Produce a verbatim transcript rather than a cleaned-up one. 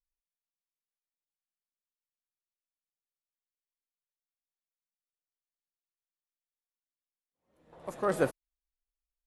Of course, the